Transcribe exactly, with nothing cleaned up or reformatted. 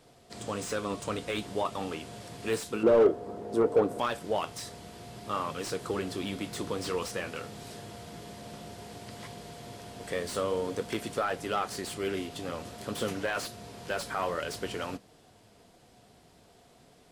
twenty-seven or twenty-eight watt only. It is below zero point five watt. Um, it's according to E U B two point oh standard. Okay, so the P fifty-five Deluxe is really, you know, consuming less less power, especially on